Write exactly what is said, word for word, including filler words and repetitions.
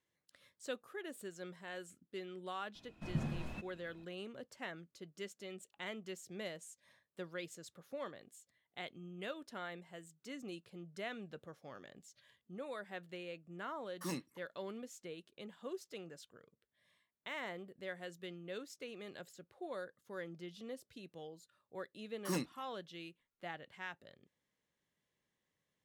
So criticism has been lodged at Disney for their lame attempt to distance and dismiss the racist performance. At no time has Disney condemned the performance, nor have they acknowledged their own mistake in hosting this group. And there has been no statement of support for Indigenous peoples or even an apology that it happened.